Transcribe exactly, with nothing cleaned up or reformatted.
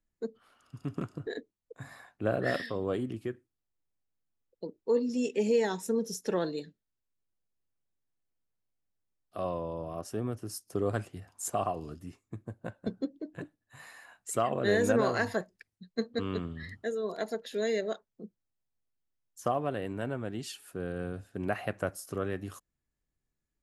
لا لا، فوقي لي كده. طب قول لي ايه هي عاصمة استراليا؟ اه، عاصمة استراليا صعبة دي. صعبة انا لان لازم انا اوقفك. مم. لازم اوقفك شوية بقى. صعبة لان انا ماليش في في الناحية بتاعت استراليا دي.